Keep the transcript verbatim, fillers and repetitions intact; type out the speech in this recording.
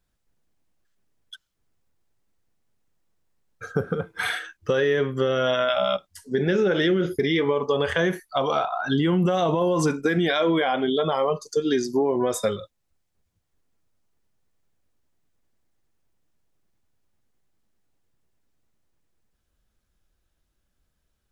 طيب، آه، بالنسبة ليوم الفري برضه أنا خايف أبقى اليوم ده أبوظ الدنيا قوي عن اللي أنا عملته طول الأسبوع مثلا.